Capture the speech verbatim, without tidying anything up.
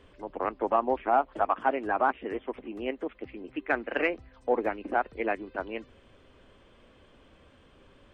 ¿no? Por lo tanto, vamos a trabajar en la base de esos cimientos que significan reorganizar el ayuntamiento.